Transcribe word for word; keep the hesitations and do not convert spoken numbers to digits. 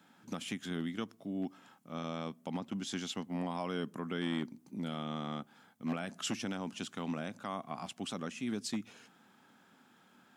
našich výrobků. Pamatuju si, že jsme pomáhali prodeji mlék, sušeného českého mléka a, a spousta dalších věcí.